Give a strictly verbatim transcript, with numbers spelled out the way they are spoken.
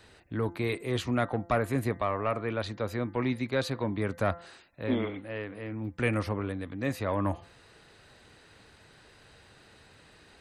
lo que es una comparecencia para hablar de la situación política se convierta en, mm. en, en un pleno sobre la independencia, ¿o no?